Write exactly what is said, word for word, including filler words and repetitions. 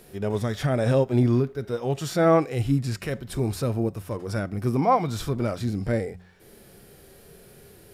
that was like trying to help, and he looked at the ultrasound and he just kept it to himself of what the fuck was happening because the mom was just flipping out. She's in pain.